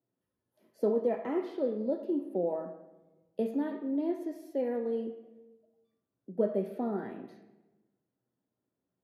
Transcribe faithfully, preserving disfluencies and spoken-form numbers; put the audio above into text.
So what they're actually looking for is not necessarily what they find.